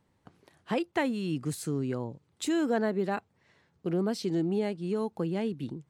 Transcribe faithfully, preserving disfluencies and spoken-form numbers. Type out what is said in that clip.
はいたいぐすうよう中がなびらうるま市の宮城陽子やいびん